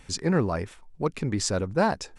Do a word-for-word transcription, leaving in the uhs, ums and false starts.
His inner life, what can be said of that?